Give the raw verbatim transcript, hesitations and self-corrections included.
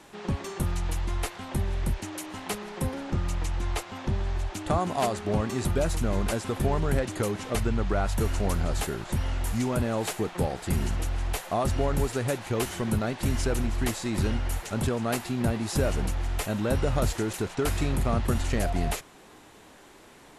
Tom Osborne is best known as the former head coach of the Nebraska Cornhuskers, U N L's football team. Osborne was the head coach from the nineteen seventy-three season until nineteen ninety-seven and led the Huskers to thirteen conference championships.